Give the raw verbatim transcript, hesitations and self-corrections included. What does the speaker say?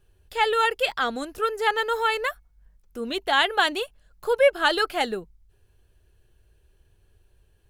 খেলোয়াড়কে আমন্ত্রণ জানানো হয় না? তুমি তার মানে খুবই ভালো খেলো!